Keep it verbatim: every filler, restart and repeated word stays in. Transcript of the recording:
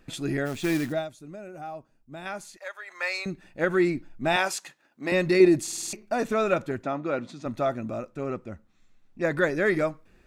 Actually here, I'll show you the graphs in a minute, how masks, every main, every mask mandated, I throw that up there, Tom, go ahead, since I'm talking about it, throw it up there. Yeah, great, there you go.